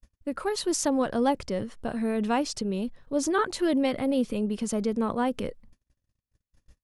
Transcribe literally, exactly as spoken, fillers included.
The course was somewhat elective, but her advice to me was not to admit anything because I did not like it.